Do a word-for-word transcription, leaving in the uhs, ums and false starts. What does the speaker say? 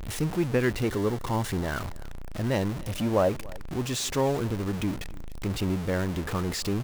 I think we'd better take a little coffee now, and then, if you like, we'll just stroll into the Redoute," continued Baron de Königstein.